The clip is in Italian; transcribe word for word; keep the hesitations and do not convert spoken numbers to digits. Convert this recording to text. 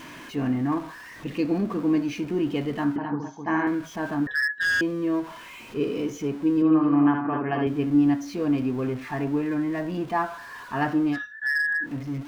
no? Perché comunque, come dici tu, richiede tanta costanza, tanto impegno, e se quindi uno non ha proprio la determinazione di voler fare quello nella vita, alla fine